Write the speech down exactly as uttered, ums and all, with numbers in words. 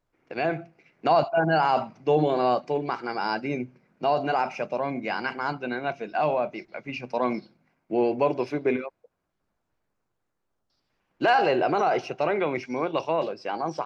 تمام. نقعد بقى نلعب دومنا طول ما احنا قاعدين، نقعد نلعب شطرنج. يعني احنا عندنا هنا في القهوه بيبقى في شطرنج، وبرضه في بلياردو. لا، للامانه الشطرنج مش ممل خالص، يعني انصح